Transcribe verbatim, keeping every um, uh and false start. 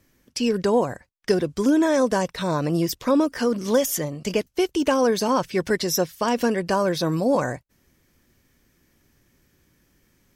to your door. Go to Blue Nile dot com and use promo code LISTEN to get fifty dollars off your purchase of five hundred dollars or more.